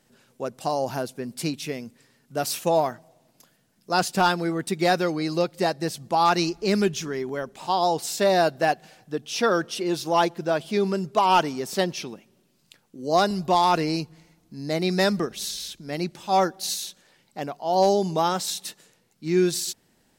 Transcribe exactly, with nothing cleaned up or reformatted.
what Paul has been teaching thus far. Last time we were together, we looked at this body imagery where Paul said that the church is like the human body, essentially. One body, many members, many parts, and all must use